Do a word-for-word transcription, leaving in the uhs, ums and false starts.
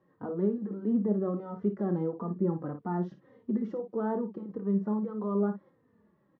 Além de líder da União Africana, é o campeão para a paz e deixou claro que a intervenção de Angola